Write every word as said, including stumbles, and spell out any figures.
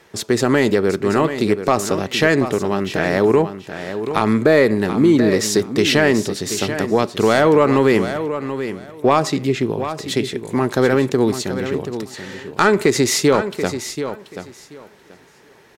Spesa media per due notti che passa da centonovanta euro a ben millesettecentosessantaquattro euro a novembre, quasi dieci volte, sì, sì, manca veramente pochissimo, dieci volte. Anche se si opta